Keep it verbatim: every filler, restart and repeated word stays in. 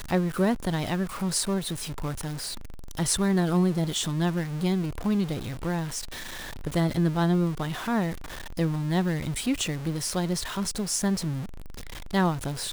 I regret that I ever crossed swords with you, Porthos. I swear not only that it shall never again be pointed at your breast, but that in the bottom of my heart there will never in future be the slightest hostile sentiment. Now, Athos,